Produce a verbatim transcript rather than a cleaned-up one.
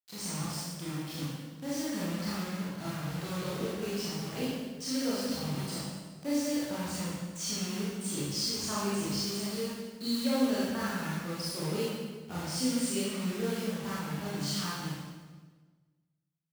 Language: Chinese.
就想要吃毒品，但是可能他们呃很多都误会想说，哎，是不是都是同一种？但是呃想请您解释，稍微解释一下，就是医用的大麻和所谓呃休闲娱乐用的大麻到底差别？